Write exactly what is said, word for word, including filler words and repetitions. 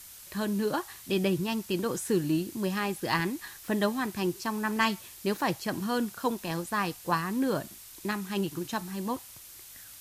hơn nữa để đẩy nhanh tiến độ xử lý mười hai dự án, phấn đấu hoàn thành trong năm nay, nếu phải chậm hơn không kéo dài quá nửa năm hai nghìn không trăm hai mươi mốt.